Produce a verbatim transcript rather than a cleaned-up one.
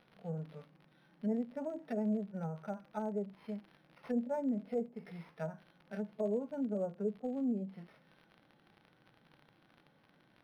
контур. На лицевой стороне знака Аверчи в центральной части креста расположен золотой полумесяц